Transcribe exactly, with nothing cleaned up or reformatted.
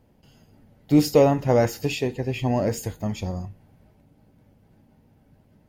دوست دارم توسط شرکت شما استخدام شوم.